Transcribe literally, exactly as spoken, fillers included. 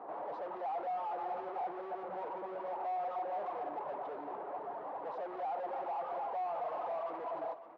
وصل على علي أمير المؤمنين وقائد الأمة المحجلين، وصل على المبعث الطاهر فاطمة